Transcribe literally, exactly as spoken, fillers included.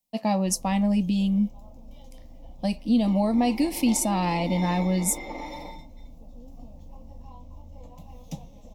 like I was finally being, like, you know, more of my goofy side, and I was